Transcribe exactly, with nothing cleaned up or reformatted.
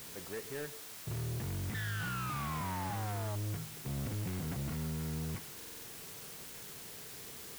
the grit here.